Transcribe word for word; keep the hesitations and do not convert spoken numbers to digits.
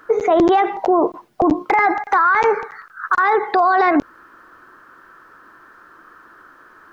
செய்ய குற்றத்தால் தோழர்கள்